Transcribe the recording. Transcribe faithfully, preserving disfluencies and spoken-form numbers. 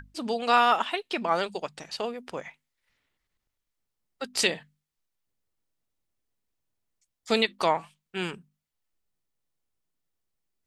그래서 뭔가 할 게 많을 것 같아, 서귀포에. 그치? 그니까, 응.